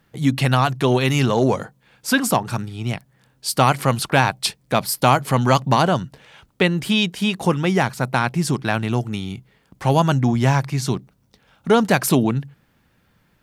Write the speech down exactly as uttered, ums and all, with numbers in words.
you cannot go any lower ซึ่งสองคำนี้เนี่ย start from scratch กับ start from rock bottom เป็นที่ที่คนไม่อยากสตาร์ทที่สุดแล้วในโลกนี้เพราะว่ามันดูยากที่สุดเริ่มจากศูนย์